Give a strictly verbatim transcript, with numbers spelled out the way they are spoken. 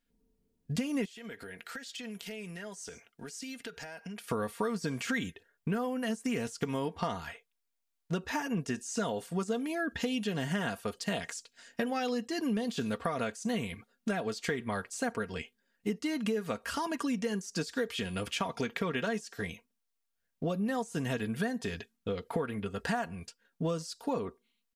Danish immigrant Christian K. Nelson received a patent for a frozen treat known as the Eskimo pie. The patent itself was a mere page and a half of text, and while it didn't mention the product's name, that was trademarked separately, it did give a comically dense description of chocolate-coated ice cream. What Nelson had invented, according to the patent, was, quote,